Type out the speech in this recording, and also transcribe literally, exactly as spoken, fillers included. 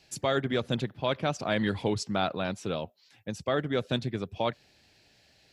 Inspired to be Authentic podcast. I am your host, Matt Lansadell. Inspired to be Authentic is a podcast